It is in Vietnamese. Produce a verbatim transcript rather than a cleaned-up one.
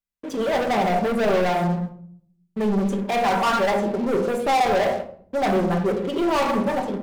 Chị nghĩ là như này này, bây giờ mình chị em nói qua thế là chị cũng gửi cho xe rồi đấy, nhưng mà để mà hiểu kỹ hơn thì chắc là chị